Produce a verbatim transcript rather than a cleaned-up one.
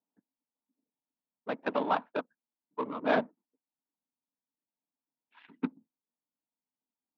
like to the left of it. We'll go there.